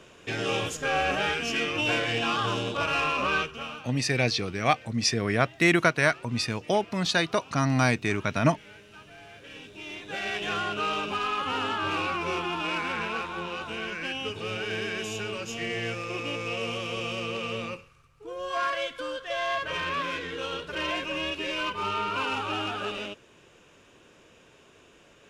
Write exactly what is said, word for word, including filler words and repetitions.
お店ラジオではお店をやっている方やお店をオープンしたいと考えている方の